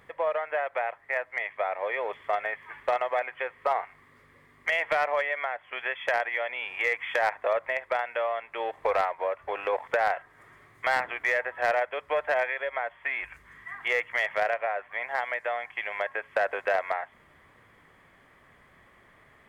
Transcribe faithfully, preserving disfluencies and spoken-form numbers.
باران در برخی از محورهای استان سیستان و بلوچستان. محورهای مسعود شریانی، یک شهداد نهبندان، دو خرم‌آباد هلوختر. محدودیت تردد با تغییر مسیر. یک محور قزوین همدان کیلومتر صد و ده